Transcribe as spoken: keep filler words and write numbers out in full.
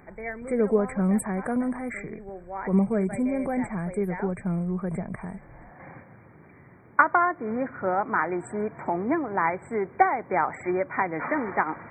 这个过程才刚刚开始，我们会天天观察这个过程如何展开。阿巴迪和马利西同样来自代表什叶派的政党。